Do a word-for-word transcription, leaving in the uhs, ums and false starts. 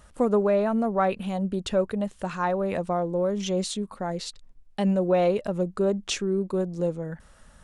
For the way on the right hand betokeneth the highway of our Lord Jesu Christ, and the way of a good, true, good liver.